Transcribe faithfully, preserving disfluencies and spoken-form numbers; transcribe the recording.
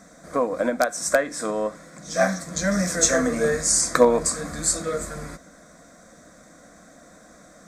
Cool. And then back to the States, or? Back to Germany for a couple days. Cool. To Dusseldorf and